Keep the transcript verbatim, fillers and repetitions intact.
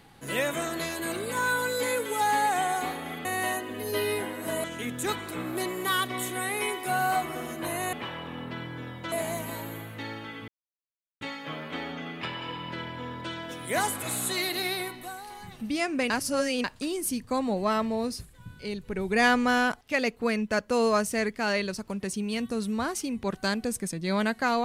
Living in a lonely world, anyway. She took the midnight train going in. Just a city boy. Bienvenidos a INSI, ¿cómo vamos? El programa que le cuenta todo acerca de los acontecimientos más importantes que se llevan a cabo